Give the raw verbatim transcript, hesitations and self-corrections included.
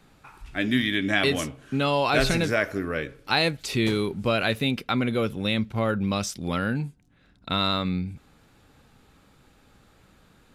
I knew you didn't have it's, one. No, I was That's exactly to, right. I have two, but I think I'm going to go with Lampard must learn. Um,